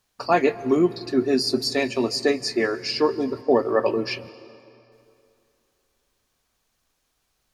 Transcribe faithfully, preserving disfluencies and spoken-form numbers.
Claggett moved to his substantial estates here shortly before the Revolution.